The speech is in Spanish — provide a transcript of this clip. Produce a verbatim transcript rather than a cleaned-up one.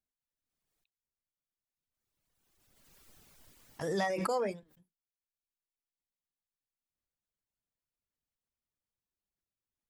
La de Coven.